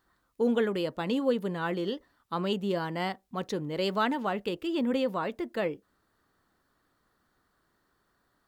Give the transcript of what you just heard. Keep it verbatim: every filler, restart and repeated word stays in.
உங்களுடைய பணி ஓய்வு நாளில் அமைதியான மற்றும் நிறைவான வாழ்க்கைக்கு என்னுடைய வாழ்த்துகள்.